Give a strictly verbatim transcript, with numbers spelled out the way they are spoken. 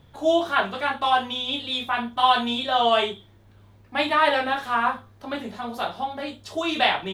คู่ขันประกันตอนนี้รีฟันตอนนี้เลยไม่ได้แล้วนะคะทำไมถึงทางบริษัทห้องได้ช่วยแบบนี้